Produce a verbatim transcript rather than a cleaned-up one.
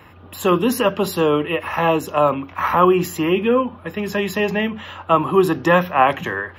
So this episode, it has um, Howie Siego, I think is how you say his name, um, who is a deaf actor.